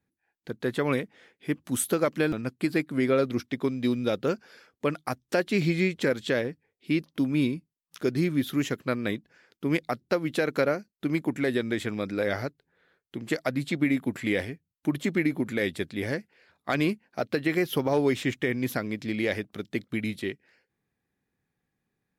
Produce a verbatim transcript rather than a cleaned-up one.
तर त्याच्यामुळे हे पुस्तक आपल्याला नक्कीच एक वेगळा दृष्टिकोन देऊन जातं. पण आत्ताची ही जी चर्चा आहे ही तुम्ही कधीही विसरू शकणार नाहीत. तुम्ही आत्ता विचार करा, तुम्ही कुठल्या जनरेशनमधले आहात, तुमची आधीची पिढी कुठली आहे, पुढची पिढी कुठल्या याच्यातली आहे, आणि आता जे काही स्वभाव वैशिष्ट्य यांनी सांगितलेली आहेत प्रत्येक पिढीचे,